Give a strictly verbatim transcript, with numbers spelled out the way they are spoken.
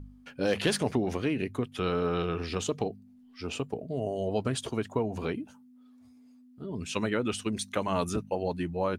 Euh, qu'est-ce qu'on peut ouvrir? Écoute, euh, je sais pas. Je sais pas. On va bien se trouver de quoi ouvrir. On est sûrement capable de se trouver une petite commandite pour avoir des boîtes